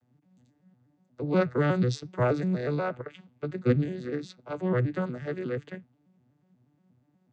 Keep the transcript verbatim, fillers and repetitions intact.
The workaround is surprisingly elaborate, but the good news is I've already done the heavy lifting.